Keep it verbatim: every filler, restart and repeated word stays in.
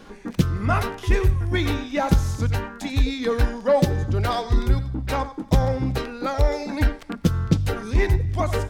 My curiosity arose and I looked up on the line. It was